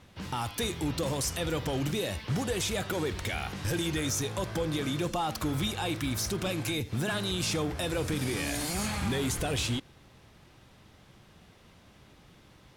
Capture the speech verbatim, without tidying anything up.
A ty u toho s Evropou dva budeš jako Vipka. Hlídej si od pondělí do pátku V I P vstupenky v ranní show Evropy dva. Nejstarší